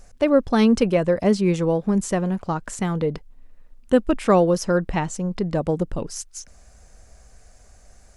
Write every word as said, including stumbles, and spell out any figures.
They were playing together as usual when seven o'clock sounded. The patrol was heard passing to double the posts.